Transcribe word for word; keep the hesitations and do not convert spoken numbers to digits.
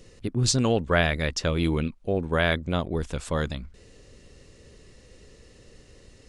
It was an old rag, I tell you, an old rag not worth a farthing.